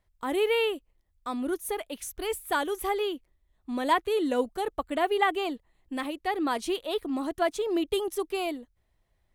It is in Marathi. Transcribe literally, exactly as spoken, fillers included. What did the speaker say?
अरेरे! अमृतसर एक्स्प्रेस चालू झाली. मला ती लवकर पकडावी लागेल नाहीतर माझी एक महत्त्वाची मीटिंग चुकेल.